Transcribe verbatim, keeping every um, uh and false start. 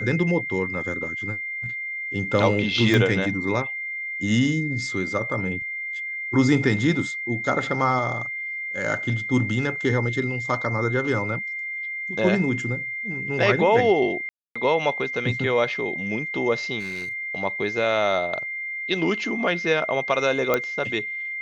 dentro do motor, na verdade, né? É o que Então, para os gira, né? entendidos lá, isso, exatamente. Para os entendidos, o cara chamar é, aquilo de turbina é porque realmente ele não saca nada de avião, né? Motor É. inútil, né? Não É vai nem vem. igual, igual uma coisa também que eu acho muito, assim, uma coisa inútil, mas é uma parada legal de se saber.